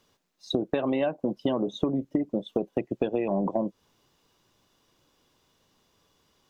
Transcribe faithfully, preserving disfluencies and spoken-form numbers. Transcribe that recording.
Ce perméa contient le soluté qu'on souhaite récupérer en grande